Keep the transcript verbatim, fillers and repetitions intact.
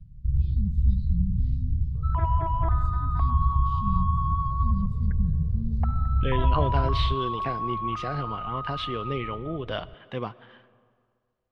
对，然后它是你看你你想想嘛，然后它是有内容物的，对吧？